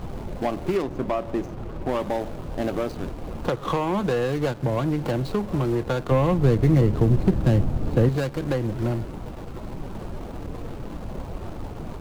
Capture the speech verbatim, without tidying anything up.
one feels about this horrible anniversary. Thật khó để gạt bỏ những cảm xúc mà người ta có về cái ngày khủng khiếp này xảy ra cách đây một năm.